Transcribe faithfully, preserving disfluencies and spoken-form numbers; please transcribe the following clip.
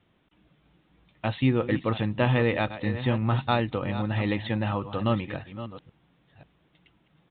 ha sido el porcentaje de abstención más alto en unas elecciones autonómicas.